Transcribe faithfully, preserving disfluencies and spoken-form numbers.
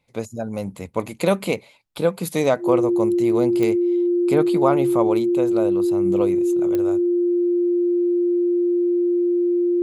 Especialmente, porque creo que creo que estoy de acuerdo contigo en que creo que igual mi favorita es la de los androides, la verdad.